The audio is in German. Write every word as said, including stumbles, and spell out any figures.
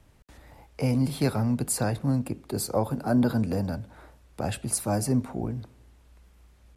Ähnliche Rangbezeichnungen gibt es auch in anderen Ländern, beispielsweise in Polen.